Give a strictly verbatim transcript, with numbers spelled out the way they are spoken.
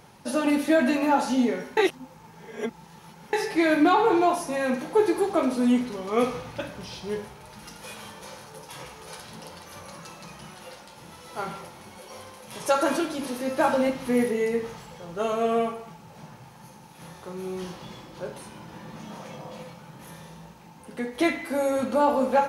Dans les fleurs d'énergie. Est-ce que Marvel Martien, pourquoi tu cours comme Sonic toi hein? Pas de coucher. Ah. Il y a certains trucs qui te fait perdonner de P V. Pardon. Comme... Que quelques barres vertes